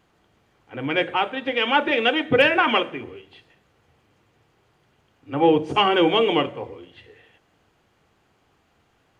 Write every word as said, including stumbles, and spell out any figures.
અને મને ખાતરી છે કે એમાંથી એક નવી પ્રેરણા મળતી હોય છે, નવો ઉત્સાહ અને ઉમંગ મળતો હોય છે.